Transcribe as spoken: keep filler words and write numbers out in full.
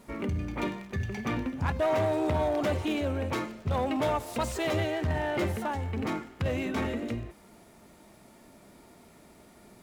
I don't wanna hear it, no more fussing and fighting, baby.